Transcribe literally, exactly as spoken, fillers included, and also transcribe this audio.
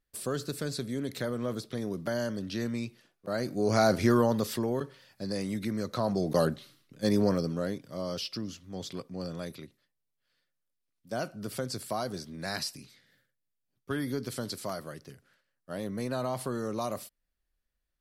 First defensive unit, Kevin Love is playing with Bam and Jimmy, right? We'll have Hero on the floor, and then you give me a combo guard, any one of them, right? Uh, Struz, most more than likely. That defensive five is nasty. Pretty good defensive five right there, right? It may not offer a lot of